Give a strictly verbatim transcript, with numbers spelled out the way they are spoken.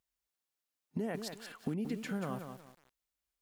Next, we need to turn off